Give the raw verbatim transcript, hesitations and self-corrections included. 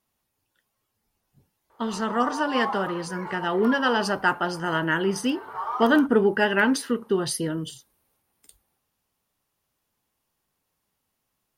Els errors aleatoris en cada una de les etapes de l'anàlisi poden provocar grans fluctuacions.